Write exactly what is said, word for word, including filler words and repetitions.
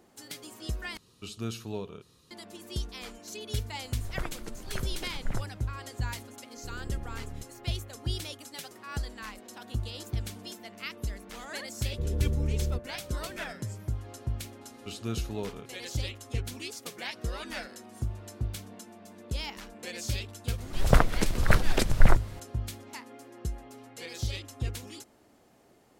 Das flores. Das flores. Better shake your booties for black girl nerds. Yeah, better shake your booties for black girl nerds. Better shake your booty.